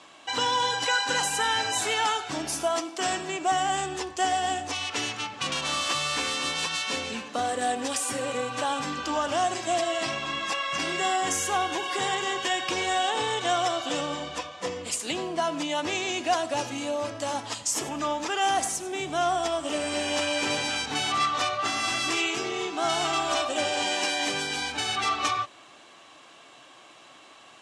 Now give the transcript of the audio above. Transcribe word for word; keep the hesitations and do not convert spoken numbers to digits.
Poca presencia constante en mi mente, y para no hacer tanto alarde de esa mujer de quien hablo, es linda mi amiga Gaviota, su nombre es mi madre. Mi madre.